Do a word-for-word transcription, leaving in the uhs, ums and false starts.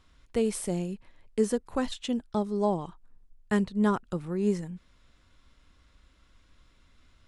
they say, is a question of law and not of reason.